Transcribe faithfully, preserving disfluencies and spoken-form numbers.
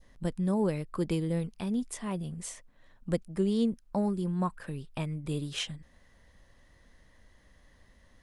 But nowhere could they learn any tidings, but glean only mockery and derision.